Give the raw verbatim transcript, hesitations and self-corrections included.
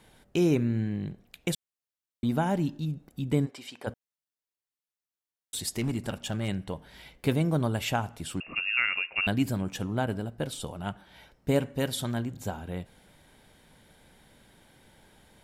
e, e i vari identificatori, sistemi di tracciamento che vengono lasciati sul analizzano il cellulare della persona per personalizzare